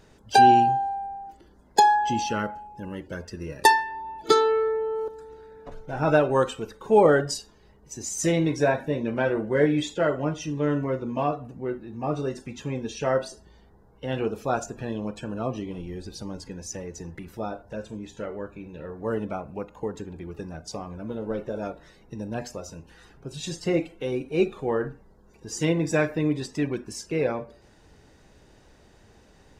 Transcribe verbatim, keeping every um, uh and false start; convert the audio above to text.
G, G sharp, then right back to the A. Now how that works with chords, it's the same exact thing. No matter where you start, once you learn where the mod, where it modulates between the sharps and or the flats, depending on what terminology you're going to use. If someone's going to say it's in B flat, that's when you start working or worrying about what chords are going to be within that song. And I'm going to write that out in the next lesson. But let's just take a A chord, the same exact thing we just did with the scale,